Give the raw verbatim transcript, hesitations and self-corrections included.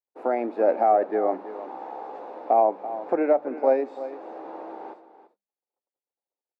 frames yet, how I do them. I'll put it up in place,